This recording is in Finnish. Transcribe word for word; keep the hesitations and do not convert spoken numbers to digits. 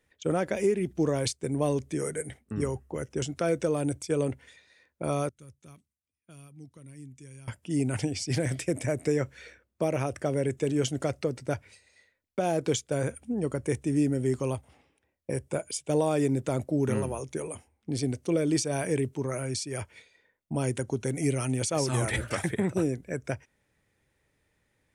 se on aika eripuraisten valtioiden mm. joukko. Että jos nyt ajatellaan, että siellä on ää, tota, ää, mukana Intia ja Kiina, niin siinä tietää, että ei ole parhaat kaverit. Eli jos nyt katsoo tätä päätöstä, joka tehtiin viime viikolla, että sitä laajennetaan kuudella mm. valtiolla, niin sinne tulee lisää eripuraisia maita, kuten Iran ja Saudi-Arabia. niin, että